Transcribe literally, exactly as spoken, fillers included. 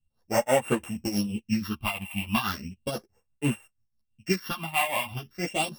while also keeping user privacy in mind. But if you get somehow a hopeful side